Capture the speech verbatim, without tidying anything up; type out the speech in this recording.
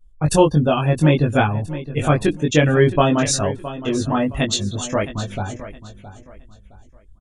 I told him that I had made a vow. If I took the Genereux by myself, it was my intention to strike my flag.